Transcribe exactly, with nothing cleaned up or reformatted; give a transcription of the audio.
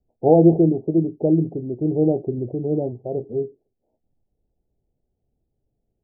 هو دخل وفضل يتكلم كلمتين هنا وكلمتين هنا ومش عارف ايه.